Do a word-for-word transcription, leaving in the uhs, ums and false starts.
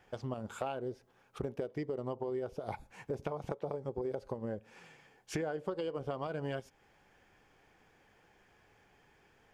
manjares frente a ti, pero no podías, estabas atado y no podías comer. Sí, ahí fue que yo pensaba, madre mía,